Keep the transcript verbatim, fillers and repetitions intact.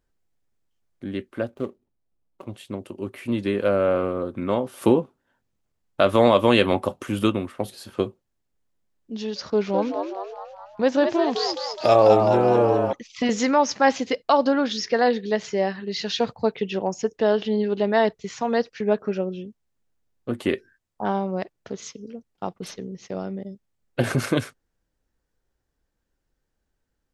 Les plateaux continentaux, aucune idée. Euh, non, faux. Avant, avant, il y avait encore plus d'eau, donc je pense que c'est faux. Je vais te rejoindre. Mauvaise réponse. Oh non. Ces immenses masses étaient hors de l'eau jusqu'à l'âge glaciaire. Les chercheurs croient que durant cette période, le niveau de la mer était cent mètres plus bas qu'aujourd'hui. Ok. Ah ouais, possible. Enfin, possible, c'est vrai, mais...